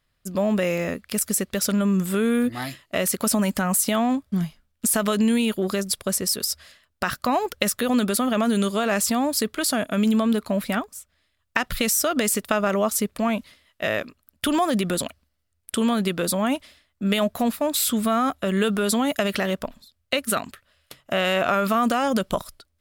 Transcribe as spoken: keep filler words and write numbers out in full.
Bon, ben, qu'est-ce que cette personne-là me veut? Ouais. Euh, c'est quoi son intention? Ouais. Ça va nuire au reste du processus. Par contre, est-ce qu'on a besoin vraiment d'une relation? C'est plus un, un minimum de confiance. Après ça, ben, c'est de faire valoir ses points. Euh, tout le monde a des besoins. Tout le monde a des besoins, mais on confond souvent le besoin avec la réponse. Exemple, euh, un vendeur de portes.